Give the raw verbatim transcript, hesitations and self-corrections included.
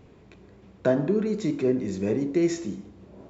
Tandoori Chicken is very tasty